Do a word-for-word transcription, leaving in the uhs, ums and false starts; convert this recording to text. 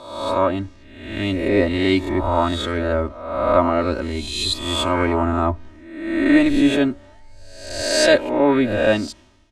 Fine. I mean, any coupon is really out. Don't matter about the league, just, just know where you want to know. You're in a position, set or defense.